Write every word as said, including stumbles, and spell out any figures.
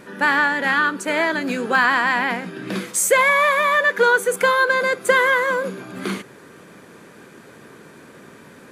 But I'm telling you why. Santa Claus is coming to town.